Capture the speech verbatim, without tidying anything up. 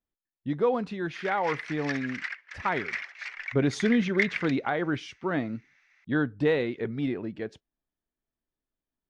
You go into your shower feeling tired, but as soon as you reach for the Irish Spring, your day immediately gets